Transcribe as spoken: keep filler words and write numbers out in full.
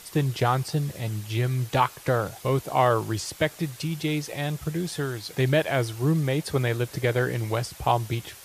Dustin Johnson and Jim Doctor. Both are respected D Js and producers. They met as roommates when they lived together in West Palm Beach,